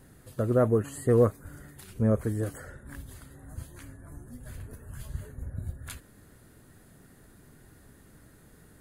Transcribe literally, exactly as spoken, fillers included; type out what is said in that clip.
Тогда больше всего мед идет.